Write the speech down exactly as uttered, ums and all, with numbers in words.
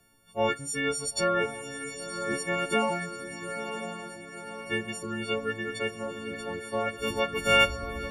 Odysseus' turret is gonna die. Baby Squeeze over here, take my beat, we fight, good luck with that.